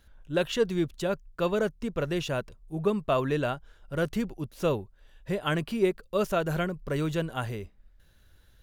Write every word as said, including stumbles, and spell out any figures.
लक्षद्वीपच्या कवरत्ती प्रदेशात उगम पावलेला रथीब उत्सव हे आणखी एक असाधारण प्रयोजन आहे.